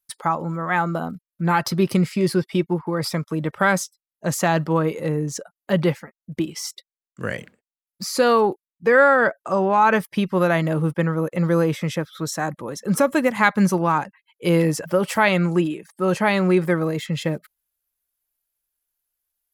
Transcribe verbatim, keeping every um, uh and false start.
problem around them. Not to be confused with people who are simply depressed. A sad boy is a different beast. Right. So there are a lot of people that I know who've been re- in relationships with sad boys. And something that happens a lot is they'll try and leave. They'll try and leave their relationship.